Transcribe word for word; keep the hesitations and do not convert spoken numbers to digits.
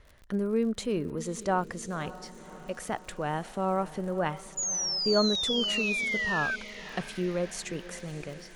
and the room too was as dark as night, except where, far off in the west, beyond the tall trees of the park, a few red streaks lingered.